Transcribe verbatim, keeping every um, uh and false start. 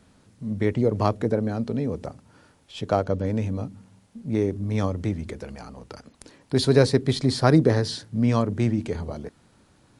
बेटी और बाप के दरमियान तो नहीं होता, शिकाका बैनहिमा ये मियाँ और बीवी के दरमियान होता है। तो इस वजह से पिछली सारी बहस मियाँ और बीवी के हवाले